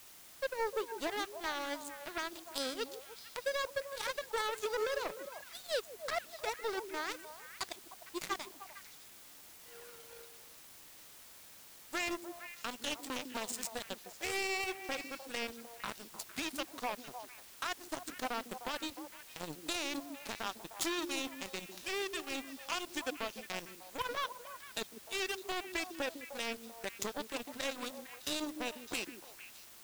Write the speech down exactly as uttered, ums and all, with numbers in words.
Put all the yellow flowers around the edge, and then I'll put the other flowers in the middle. Yes, I think that will look nice. Okay, you cut it. Friends, I'm going to make my sister a big paper plane out of this piece of cardboard. I just have to cut out the body, and then cut out the two wings, and then glue the wings onto the body, and voila! A beautiful big paper plane that Toko can play with in her bed.